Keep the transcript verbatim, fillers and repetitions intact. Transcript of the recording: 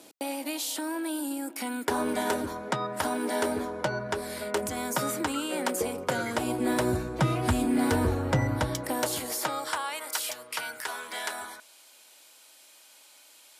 Baby, show me you can calm down, calm down. Dance with me and take the lead now, lead now. Got you so high that you can't calm down.